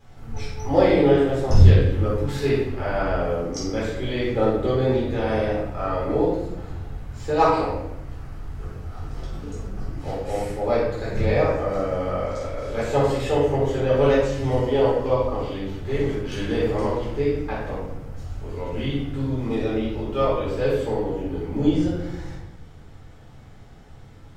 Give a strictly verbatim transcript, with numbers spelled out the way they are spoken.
Moi, il y a une raison essentielle qui m'a poussé à basculer d'un domaine littéraire à un autre, c'est l'argent. On, on, on va être très clair, euh, la science-fiction fonctionnait relativement bien encore quand je l'ai quitté, mais je l'ai vraiment quitté à temps. Aujourd'hui, tous mes amis auteurs de S F sont dans une mouise.